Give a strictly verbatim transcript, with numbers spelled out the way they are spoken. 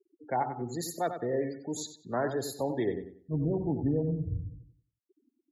cargos estratégicos na gestão dele. No meu governo,